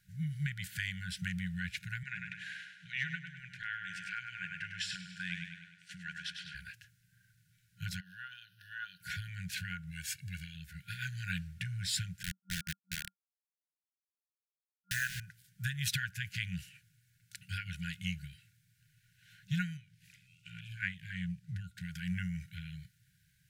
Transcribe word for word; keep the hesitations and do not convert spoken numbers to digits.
maybe famous, maybe rich, but I wanted to, well, your number one priority is I wanted to do something for this planet. There's a real, real common thread with, with all of you. I want to do something. And then you start thinking, well, that was my ego. You know, I, I worked with, I knew um,